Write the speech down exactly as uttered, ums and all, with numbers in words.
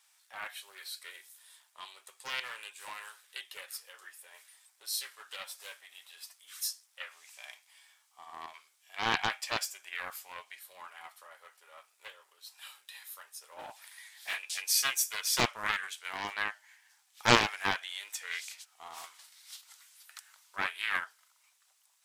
actually escape. Um, with the planer and the joiner, it gets everything. The Super Dust Deputy just eats everything. Um, and I, I tested the airflow before and after I hooked it up. There was no difference at all. And, and since the separator's been on there, I haven't had the intake um, right here